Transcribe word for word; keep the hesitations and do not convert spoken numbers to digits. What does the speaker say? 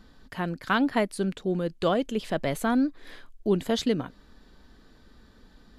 kann Krankheitssymptome deutlich verbessern und verschlimmern.